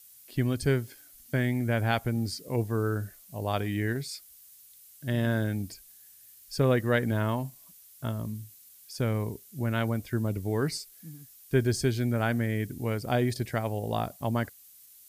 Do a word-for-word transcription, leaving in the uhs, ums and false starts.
cumulative thing that happens over a lot of years. And so like right now, um, so when I went through my divorce, mm-hmm. the decision that I made was I used to travel a lot. All my